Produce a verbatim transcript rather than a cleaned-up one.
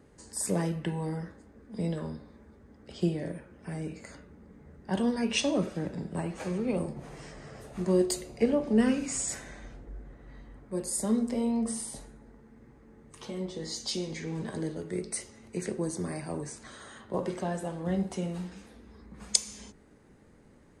slide door, you know, here. Like, I don't like shower curtain, like for real. But it looked nice. But some things can just change room a little bit if it was my house. But because I'm renting,